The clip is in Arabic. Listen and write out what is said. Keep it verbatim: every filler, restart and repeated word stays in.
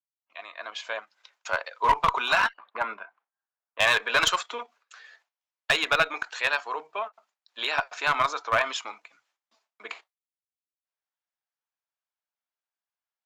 يعني انا مش فاهم. فاوروبا كلها جامده، يعني باللي انا شفته اي بلد ممكن تتخيلها في اوروبا ليها فيها مناظر طبيعيه مش ممكن بجد.